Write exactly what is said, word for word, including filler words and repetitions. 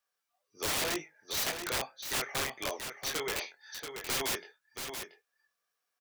Ddoe, ddosego, sy'n rhoi glog, tywyll, tywyll, fywyd, fywyd.